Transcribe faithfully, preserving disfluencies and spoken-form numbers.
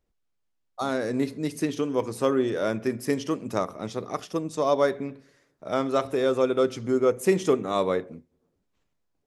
Äh, nicht, nicht zehn-Stunden-Woche, sorry, äh, den zehn-Stunden-Tag. Anstatt acht Stunden zu arbeiten, ähm, sagte er, soll der deutsche Bürger zehn Stunden arbeiten.